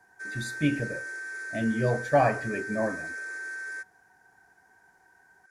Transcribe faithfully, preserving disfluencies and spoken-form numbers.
to speak of it, and you'll try to ignore them.